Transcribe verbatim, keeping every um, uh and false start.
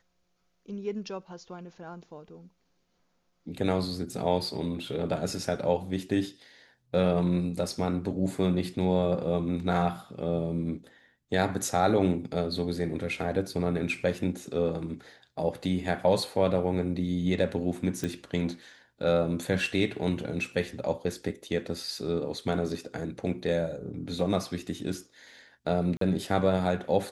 in jedem Job hast du eine Verantwortung. Genau so sieht's aus. Und äh, da ist es halt auch wichtig, ähm, dass man Berufe nicht nur ähm, nach ähm, ja, Bezahlung äh, so gesehen unterscheidet, sondern entsprechend ähm, auch die Herausforderungen, die jeder Beruf mit sich bringt, ähm, versteht und entsprechend auch respektiert. Das ist äh, aus meiner Sicht ein Punkt, der besonders wichtig ist. Ähm, denn ich habe halt oft